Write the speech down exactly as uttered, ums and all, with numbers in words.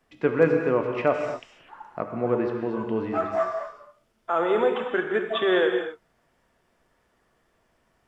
Ще влезете в час, ако мога да използвам този израз. Ами имайки предвид, че